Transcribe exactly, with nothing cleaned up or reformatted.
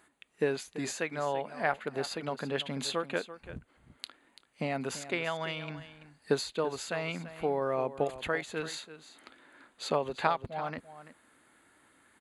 is the signal after the signal conditioning circuit, and the scaling is still the same for uh, both traces. So the top one